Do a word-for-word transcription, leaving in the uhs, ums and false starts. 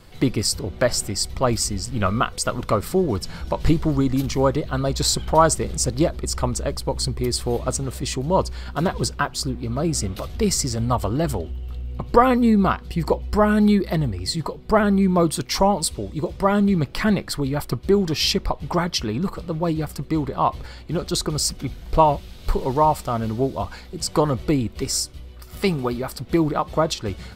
biggest or bestest places, you know, maps that would go forward, but people really enjoyed it and they just surprised it and said, yep, it's come to Xbox and P S four as an official mod, and that was absolutely amazing. But this is another level. A brand new map, you've got brand new enemies, you've got brand new modes of transport, you've got brand new mechanics where you have to build a ship up gradually. Look at the way you have to build it up. You're not just going to simply put a raft down in the water. It's going to be this thing where you have to build it up gradually.